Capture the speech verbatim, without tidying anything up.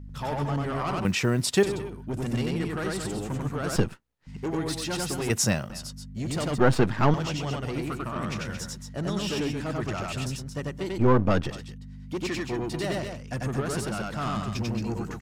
Call them on your auto insurance too, with the Name Your Price tool from Progressive. It works just the way it sounds. You tell Progressive how much you want to pay for car insurance, and they'll show you coverage options that fit your budget. Get your quote today at progressive dot com to join the over